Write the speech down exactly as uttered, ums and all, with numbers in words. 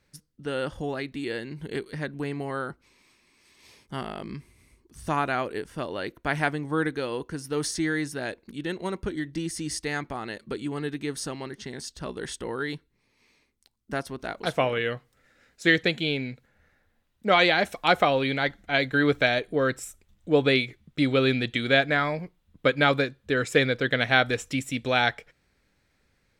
the whole idea, and it had way more um, thought out, it felt like, by having Vertigo, because those series that you didn't want to put your D C stamp on it, but you wanted to give someone a chance to tell their story. That's what that was. I follow for. you. So you're thinking, no, yeah, I, I follow you, and I, I agree with that, where it's, will they be willing to do that now? But now that they're saying that they're going to have this D C Black